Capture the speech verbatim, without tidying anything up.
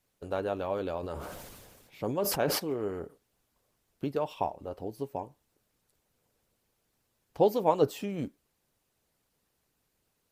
跟大家聊一聊呢，什么才是比较好的投资房？投资房的区域